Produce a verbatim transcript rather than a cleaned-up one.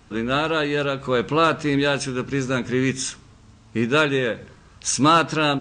dinara, jer ako je platim, ja ću da priznam krivicu. I dalje smatram